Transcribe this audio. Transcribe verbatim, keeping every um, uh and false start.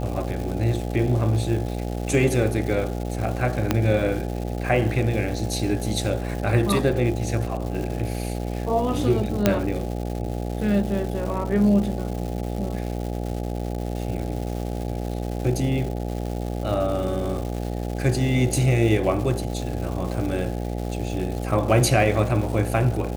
画边牧，那些边牧他们是追着这个他他可能那个拍影片那个人是骑着机车，然后就追着那个机车跑的人。哦，是的，是的。对对对，哇，边牧真的，嗯，挺有意思。科基，呃，柯基之前也玩过几只，然后他们就是他玩起来以后他们会翻滚，